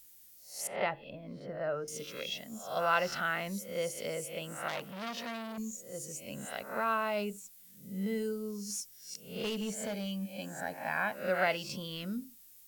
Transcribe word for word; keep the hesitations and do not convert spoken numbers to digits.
step into those situations. A lot of times this is things like meal trains, this is things like rides, moves, babysitting, things like that. The Ready team